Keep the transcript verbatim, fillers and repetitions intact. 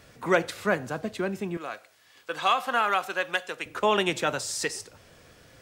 Great friends, I bet you anything you like that half an hour after they've met, they'll be calling each other sister.